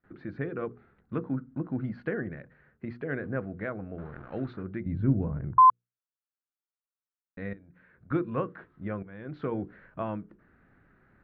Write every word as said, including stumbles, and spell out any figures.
flips his head up. Look who look who he's staring at. He's staring at Neville Gallimore and Osa Odighizuwa and and good luck, young man. So um